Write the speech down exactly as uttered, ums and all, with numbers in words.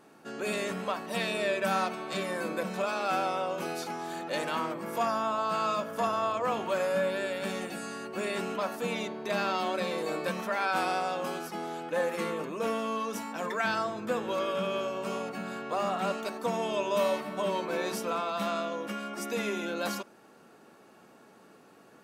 With my head up in the clouds, and I'm far, far away. With my feet down in the crowds, letting loose around the world. But the call of home is loud, still as